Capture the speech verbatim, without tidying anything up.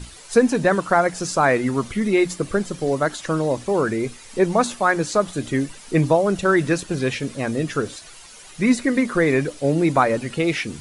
Since a democratic society repudiates the principle of external authority, it must find a substitute in voluntary disposition and interest. These can be created only by education.